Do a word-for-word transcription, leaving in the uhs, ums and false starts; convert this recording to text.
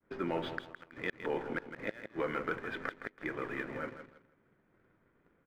the most in both men and women, but is particularly in women.